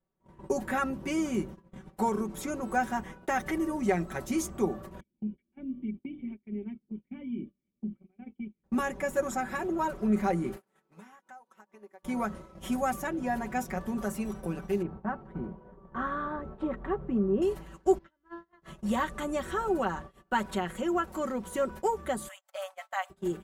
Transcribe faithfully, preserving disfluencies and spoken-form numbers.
Ukampi, corrupción ukaja, takenero yankachisto. Ukampi pisha kanenak kukayi, ukamaraki. Marcasero sahanwal unhaye. Maka ukakenekakiwa, hiwasan yanakas katunta sin kolkeni papri. Ah, chekapini, ukama, ya kanyahawa, pachajewa corrupción uka suiteña taki.